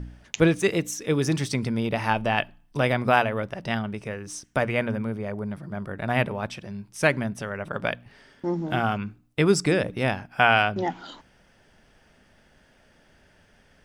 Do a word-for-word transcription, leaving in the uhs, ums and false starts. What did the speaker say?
But it's it's it was interesting to me to have that. Like, I'm glad I wrote that down, because by the end of the movie, I wouldn't have remembered, and I had to watch it in segments or whatever. But mm-hmm. um, it was good, yeah. Um, yeah.